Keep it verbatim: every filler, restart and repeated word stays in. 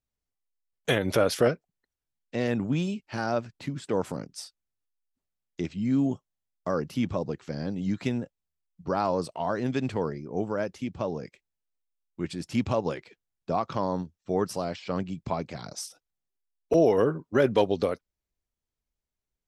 And Fast Fred. And we have two storefronts. If you are a TeePublic fan, you can browse our inventory over at TeePublic, which is teepublic.com forward slash Sean Geek Podcast. Or redbubble dot